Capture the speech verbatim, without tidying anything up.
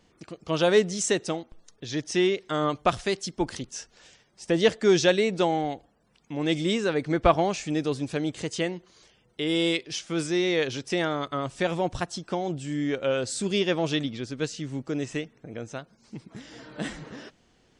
quand j'avais dix-sept ans, j'étais un parfait hypocrite. C'est-à-dire que j'allais dans mon église avec mes parents, je suis né dans une famille chrétienne, et je faisais, j'étais un, un fervent pratiquant du euh, sourire évangélique. Je ne sais pas si vous connaissez, comme ça.